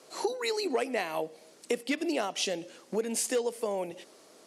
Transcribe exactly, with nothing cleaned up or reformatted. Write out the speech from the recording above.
Who really right now, if given the option, would instill a phone